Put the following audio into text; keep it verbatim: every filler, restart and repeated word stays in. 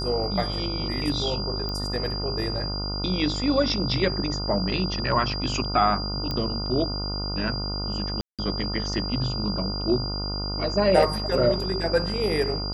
Só partido político ou sistema de poder, né? Isso, e hoje em dia, principalmente, né, eu acho que isso está mudando um pouco, né? Nos últimos anos eu tenho percebido isso mudar um pouco, mas a época... Tá ficando muito ligado a dinheiro.